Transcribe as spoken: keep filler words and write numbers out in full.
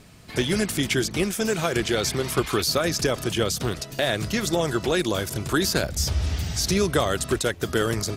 The unit features infinite height adjustment for precise depth adjustment and gives longer blade life than presets. Steel guards protect the bearings and